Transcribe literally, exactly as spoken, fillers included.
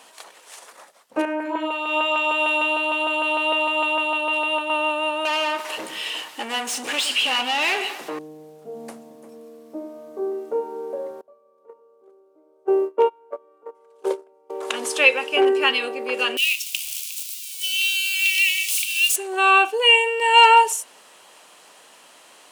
And then some pretty piano. And straight back in, the piano will give you that note. Loveliness.